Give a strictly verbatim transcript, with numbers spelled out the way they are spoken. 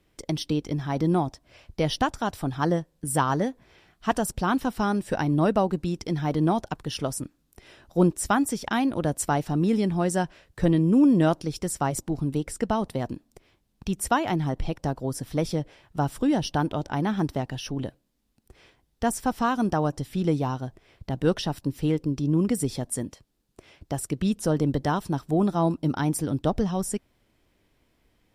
entsteht in Heide Nord. Der Stadtrat von Halle, Saale, hat das Planverfahren für ein Neubaugebiet in Heide Nord abgeschlossen. Rund zwanzig Ein- oder Zweifamilienhäuser können nun nördlich des Weißbuchenwegs gebaut werden. Die zweieinhalb Hektar große Fläche war früher Standort einer Handwerkerschule. Das Verfahren dauerte viele Jahre, da Bürgschaften fehlten, die nun gesichert sind. Das Gebiet soll dem Bedarf nach Wohnraum im Einzel- und Doppelhaus